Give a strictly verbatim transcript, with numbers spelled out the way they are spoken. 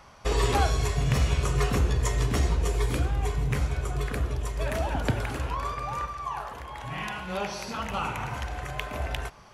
And the Samba.